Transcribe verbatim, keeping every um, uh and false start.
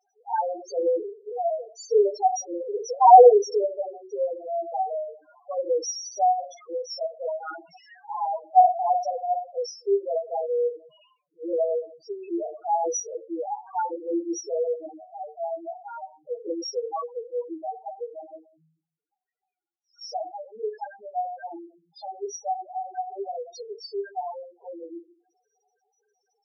I would say, you know, serious testing is always good when you're doing an antibiotic, or there's so much cool stuff going on. Um, but also, like, there's food that I would really keep across, like, yeah, how the baby's going, and then um, the things that help the baby that have been done. So, I think we're talking about um, Chinese stuff, and I know that it's super important for you.